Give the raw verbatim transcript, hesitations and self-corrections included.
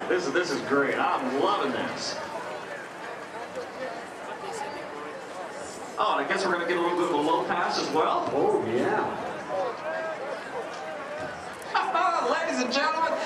This is, this is great. I'm loving this. Oh, and I guess we're going to get a little bit of a low pass as well. Oh, yeah. Ladies and gentlemen,